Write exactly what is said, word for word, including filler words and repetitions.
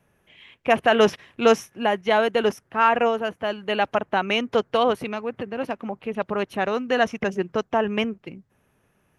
que hasta los, los, las llaves de los carros, hasta el del apartamento, todo, ¿sí me hago entender? O sea, como que se aprovecharon de la situación totalmente.